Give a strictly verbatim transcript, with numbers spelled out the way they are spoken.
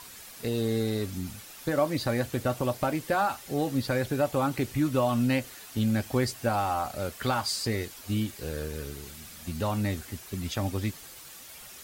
eh, però mi sarei aspettato la parità, o mi sarei aspettato anche più donne in questa eh, classe di, eh, di donne, diciamo così,